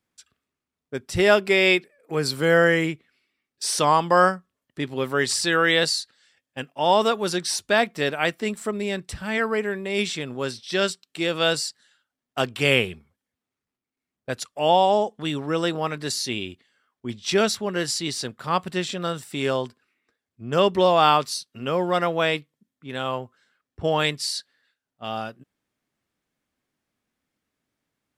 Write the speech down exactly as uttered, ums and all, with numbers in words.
The tailgate was very somber. People were very serious. And all that was expected, I think, from the entire Raider Nation was just give us a game. That's all we really wanted to see. We just wanted to see some competition on the field, no blowouts, no runaway, you know, points. Uh,